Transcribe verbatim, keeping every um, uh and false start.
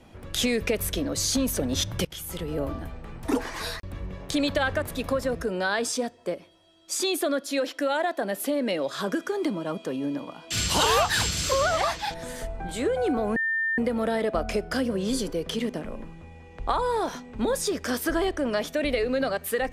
吸血鬼の神祖に匹敵するような。君と暁古城君が愛し合って神祖の血を引く新たな生命を育んでもらうというのは。はあ、じゅうにんも産んでもらえれば結界を維持できるだろう。ああ、もし春日谷君が一人で産むのが辛